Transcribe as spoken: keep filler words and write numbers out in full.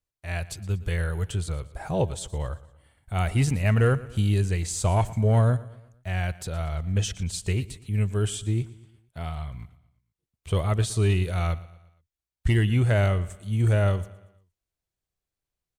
at the Bear, which is a hell of a score. Uh, he's an amateur. He is a sophomore at uh, Michigan State University. Um, so obviously, uh, Peter, you have you have